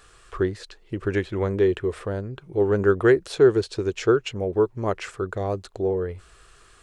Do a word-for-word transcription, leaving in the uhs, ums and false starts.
priest, he predicted one day to a friend, will render great service to the church and will work much for God's glory.